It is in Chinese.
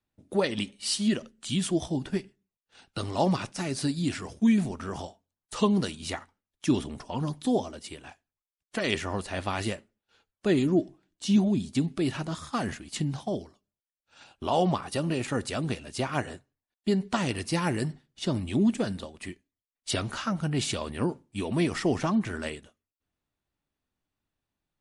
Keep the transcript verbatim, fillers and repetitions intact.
怪力吸着急速后退，等老马再次意识恢复之后，噌的一下就从床上坐了起来。这时候才发现被褥几乎已经被他的汗水浸透了。老马将这事儿讲给了家人，便带着家人向牛圈走去，想看看这小牛有没有受伤之类的。